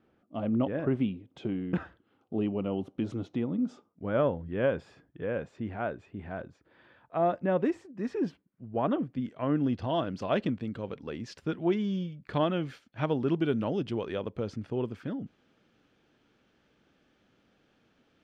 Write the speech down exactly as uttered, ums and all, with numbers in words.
I'm not yeah. privy to Leigh Whannell's business dealings. Well, yes, yes, he has, he has. Uh, now, this this is one of the only times I can think of, at least, that we kind of have a little bit of knowledge of what the other person thought of the film.